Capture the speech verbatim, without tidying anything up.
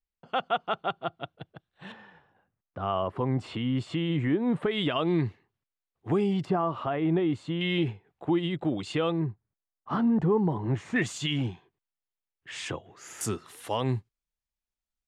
大风起兮云飞扬，威加海内兮归故乡，安得猛士兮守四方。